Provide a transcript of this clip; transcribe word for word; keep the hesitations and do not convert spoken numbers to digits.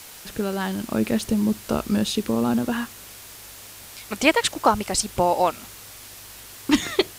Jyväskyläläinen oikeasti, mutta myös sipoolainen vähän. No tietääks kukaan mikä Sipoo on?